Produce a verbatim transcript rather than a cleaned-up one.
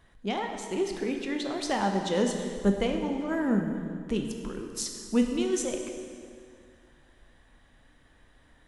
Yes, these creatures are savages, but they will learn, these brutes, with music.